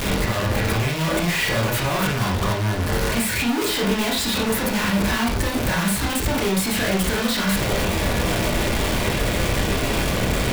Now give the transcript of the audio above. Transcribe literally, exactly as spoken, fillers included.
ist eine Frage angegangen. Ein Kind schon in der ersten Stufe die Heimbehalten, das kann ein Problem sein für Eltern und Schaffner.